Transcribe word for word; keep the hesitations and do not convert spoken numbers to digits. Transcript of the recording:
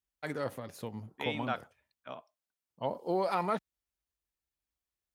i alla fall som kommande. Ja. Ja, och annars